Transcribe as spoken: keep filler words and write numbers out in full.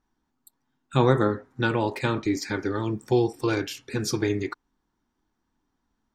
However, not all counties have their own full-fledged Pennsylvania.